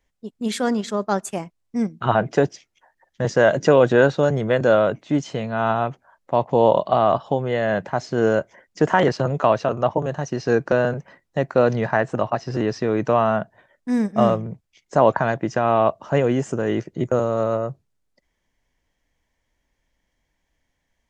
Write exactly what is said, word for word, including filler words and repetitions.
你你说你说，抱歉，嗯啊，就没事，就我觉得说里面的剧情啊，包括呃后面他是就他也是很搞笑的，到后面他其实跟那个女孩子的话，其实也是有一段嗯嗯嗯，在我看来比较很有意思的一一个